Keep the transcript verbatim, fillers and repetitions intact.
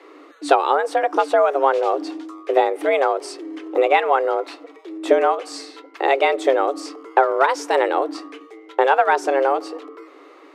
So I'll insert a cluster with one note, then three notes, and again one note, two notes, again two notes, a rest and a note, another rest and a note,